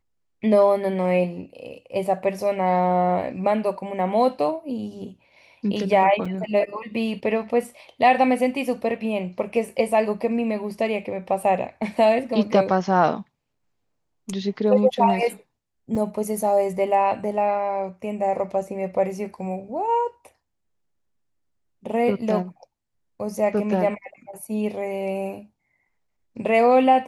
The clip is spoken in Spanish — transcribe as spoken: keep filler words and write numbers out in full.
No, no, no, él, eh, esa persona mandó como una moto y, Y te y lo ya y yo recogió. se lo devolví, pero pues la verdad me sentí súper bien porque es, es algo que a mí me gustaría que me pasara, ¿sabes? Y Como te ha que, pasado. Yo sí creo pues mucho en esa eso. vez, no, pues esa vez de la, de la tienda de ropa sí me pareció como, ¿what? Re Total, loco, o sea, que me total. llamaron así, re, re hola,